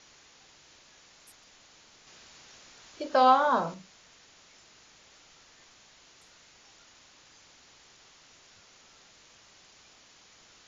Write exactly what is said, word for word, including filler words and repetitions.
พี่ตอง